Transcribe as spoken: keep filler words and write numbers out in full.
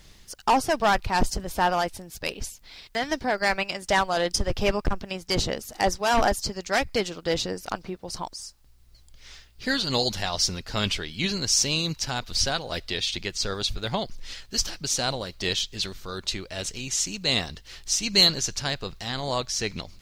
It's also broadcast to the satellites in space. Then the programming is downloaded to the cable company's dishes, as well as to the direct digital dishes on people's homes. Here's an old house in the country using the same type of satellite dish to get service for their home. This type of satellite dish is referred to as a C-band. C-band is a type of analog signal.